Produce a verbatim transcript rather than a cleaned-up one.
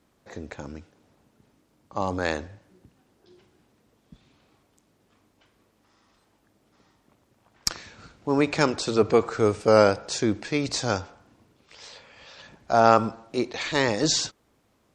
second coming. Amen. When we come to the book of uh, Second Peter, um, it has